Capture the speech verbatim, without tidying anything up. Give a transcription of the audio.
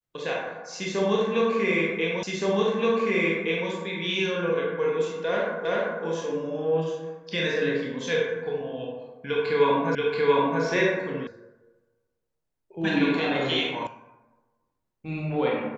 O sea, si somos lo que hemos, si somos lo que hemos vivido, los recuerdos y tal, tal, o somos quienes elegimos ser, como lo que vamos a, lo que vamos a hacer con pues, lo Uy, que a ver. elegimos. Bueno.